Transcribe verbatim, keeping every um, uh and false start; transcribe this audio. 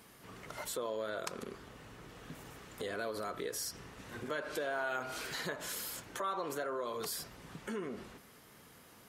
So, um, yeah, that was obvious. But uh, problems that arose.